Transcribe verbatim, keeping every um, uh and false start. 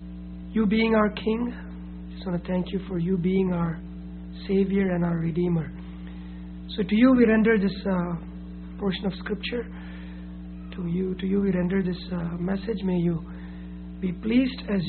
you being our King. I just want to thank you for you being our Savior and our Redeemer. So to you we render this uh, portion of Scripture. To you, to you we render this uh, message. May you be pleased as